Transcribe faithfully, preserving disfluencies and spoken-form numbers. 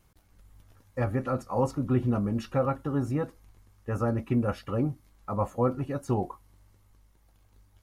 Er wird als ausgeglichener Mensch charakterisiert, der seine Kinder streng, aber freundlich erzog.